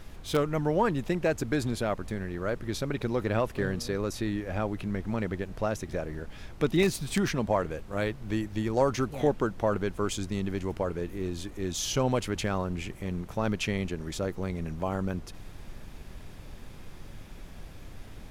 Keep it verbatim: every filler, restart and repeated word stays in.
So number one, you'd think that's a business opportunity, right? Because somebody could look at healthcare and say, let's see how we can make money by getting plastics out of here. But the institutional part of it, right? The the larger yeah. corporate part of it versus the individual part of it is is so much of a challenge in climate change and recycling and environment.